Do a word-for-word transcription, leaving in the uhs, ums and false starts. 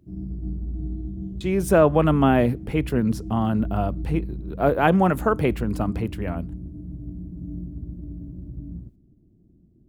She's uh, one of my patrons on. Uh, pa- uh, I'm one of her patrons on Patreon.